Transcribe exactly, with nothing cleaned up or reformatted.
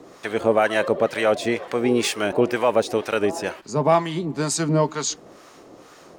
Wychowani jako patrioci powinniśmy kultywować tę tradycję. Za wami intensywny okres